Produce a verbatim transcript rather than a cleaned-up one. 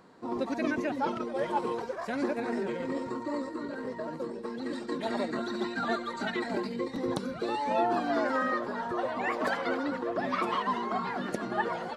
또 그쪽 남자. 저는 그쪽 남자.